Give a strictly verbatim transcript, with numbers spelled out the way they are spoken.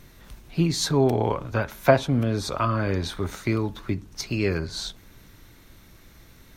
He saw that Fatima's eyes were filled with tears.